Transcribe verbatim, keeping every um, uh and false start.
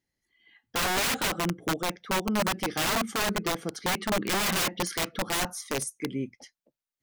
Bei mehreren Prorektoren wird die Reihenfolge der Vertretung innerhalb des Rektorats festgelegt.